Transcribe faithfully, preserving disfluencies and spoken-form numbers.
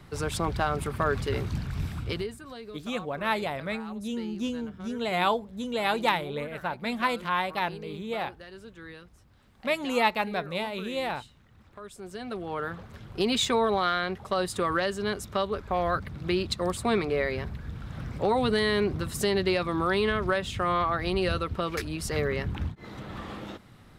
as they're sometimes referred to. It is illegal. ไอ้เหี้ยหัวหน้าใหญ่แม่งยิ่งยิ่งยิ่งแล้วยิ่งแล้วใหญ่เลยไอ้สัตว์แม่งให้ทายกันไอ้เหี้ยแม่งเลียกันแบบนี้ไอ้เหี้ย Persons in the water, any shoreline close to a residence, public park, beach, or swimming area, or within the vicinity of a marina, restaurant, or any other public use area.